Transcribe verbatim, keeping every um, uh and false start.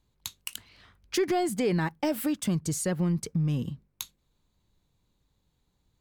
Children's Day na every twenty-seventh May.